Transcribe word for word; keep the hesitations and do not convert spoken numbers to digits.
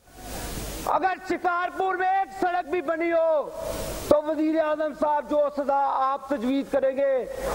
अगर शिकारपुर में एक सड़क भी बनी हो तो वजीर आजम साहब जो सजा आप तजवीज करेंगे